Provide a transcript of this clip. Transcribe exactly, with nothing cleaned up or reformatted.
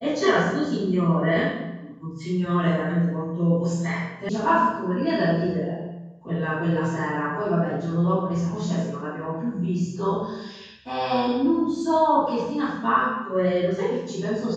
E c'era sto signore, un signore veramente molto possente, ci aveva fatto morire da ridere quella, quella sera. Poi vabbè, il giorno dopo che siamo scesi non l'abbiamo più visto e non so che fine ha fatto e lo sai che ci penso